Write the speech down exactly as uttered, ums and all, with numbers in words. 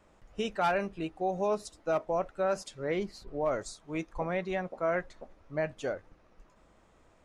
He currently co-hosts the podcast "Race Wars" with comedian Kurt Metzger.